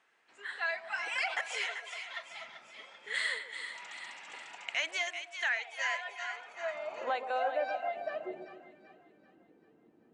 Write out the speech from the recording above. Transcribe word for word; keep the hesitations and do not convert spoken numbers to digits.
so funny. It just starts it. Let go of the